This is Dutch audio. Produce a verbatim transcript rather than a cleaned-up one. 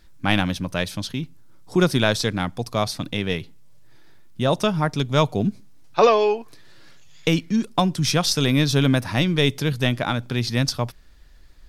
Mijn naam is Matthijs van Schie. Goed dat u luistert naar een podcast van E W. Jelte, hartelijk welkom. Hallo. E U-enthousiastelingen zullen met heimwee terugdenken aan het presidentschap